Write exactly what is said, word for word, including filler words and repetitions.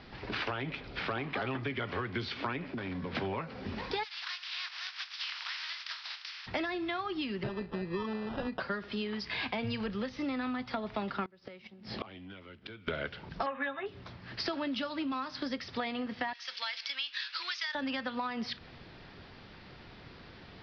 Frank? Frank? I don't think I've heard this Frank name before. Yes, I can't live with you. I'm an adult. And I know you. There would be rules and curfews, and you would listen in on my telephone conversations. I never did that. Oh, really? So when Jolie Moss was explaining the facts of life to me, who was that on the other line?